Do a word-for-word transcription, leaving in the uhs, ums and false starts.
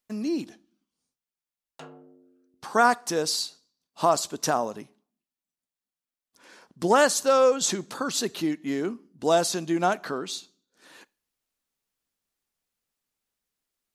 in need. Practice hospitality. Bless those who persecute you. Bless and do not curse.